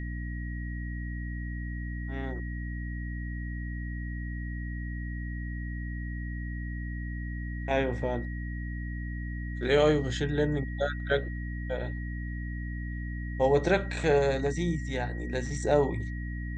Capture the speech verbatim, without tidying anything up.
إمم. أيوه فعلًا. الAI وmachine learning ده track هو track لذيذ يعني، لذيذ أوي.